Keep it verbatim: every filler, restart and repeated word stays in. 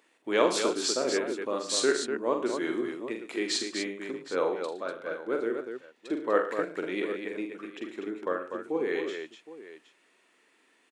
We also decided upon certain rendezvous in case of being compelled by bad weather to part company at any particular part of the voyage.